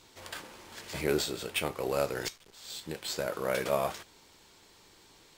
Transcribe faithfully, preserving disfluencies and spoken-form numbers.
Here, this is a chunk of leather. It snips that right off.